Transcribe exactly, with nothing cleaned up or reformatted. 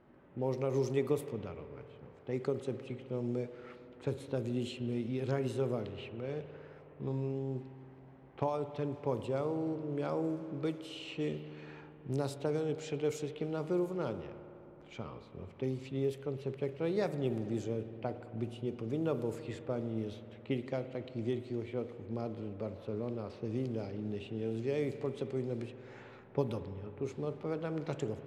Można różnie gospodarować. W tej koncepcji, którą my przedstawiliśmy i realizowaliśmy, to ten podział miał być nastawiony przede wszystkim na wyrównanie szans. No w tej chwili jest koncepcja, która jawnie mówi, że tak być nie powinno, bo w Hiszpanii jest kilka takich wielkich ośrodków, Madryt, Barcelona, Sewilla, inne się nie rozwijają i w Polsce powinno być podobnie. Otóż my odpowiadamy, dlaczego